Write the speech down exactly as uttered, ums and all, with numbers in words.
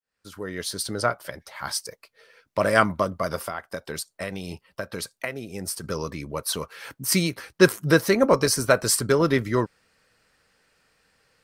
is where your system is at, fantastic. But I am bugged by the fact that there's any that there's any instability whatsoever. See, the the thing about this is that the stability of your